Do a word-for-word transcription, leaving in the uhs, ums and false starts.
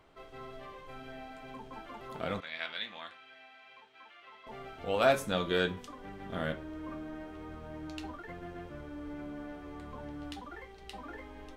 I don't think I have any more. Well, that's no good. Alright.